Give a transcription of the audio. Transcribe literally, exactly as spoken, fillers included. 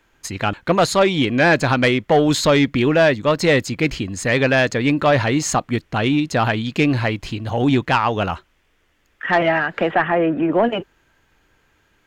時間咁啊，雖然咧就係未報稅表咧，如果即係自己填寫嘅咧，就應該喺十月底就係已經係填好要交噶啦。係啊，其實係如果你